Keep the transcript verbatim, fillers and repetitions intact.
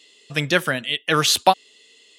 something different. It, it responds